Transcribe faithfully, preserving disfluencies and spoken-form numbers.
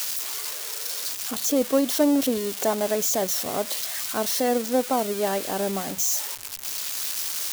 Atebwyd fy nghrug gan yr Eisteddfod ar ffurf y bariau ar y maes.